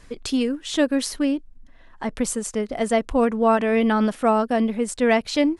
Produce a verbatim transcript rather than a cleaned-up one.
To you, Sugar Sweet? I persisted as I poured water in on the frog under his direction.